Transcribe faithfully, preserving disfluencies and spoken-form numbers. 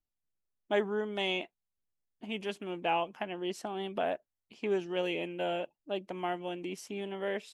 my roommate, he just moved out kind of recently, but he was really into like the Marvel and D C universe.